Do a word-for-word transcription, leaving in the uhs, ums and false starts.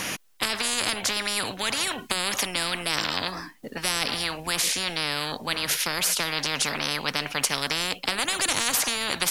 Abby and Jamie, what do you both know now that you wish you knew when you first started your journey with infertility? And then I'm going to ask you the